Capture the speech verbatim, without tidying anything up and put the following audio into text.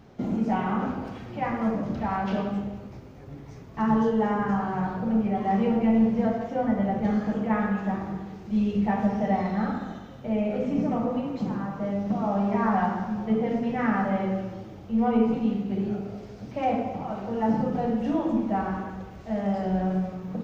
diciamo, che hanno portato alla, come dire, alla riorganizzazione della pianta organica di Casa Serena e, e si sono cominciate poi a determinare i nuovi equilibri che poi con la sopraggiunta eh,